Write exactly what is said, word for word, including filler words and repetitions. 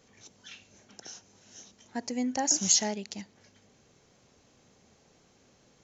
от винта смешарики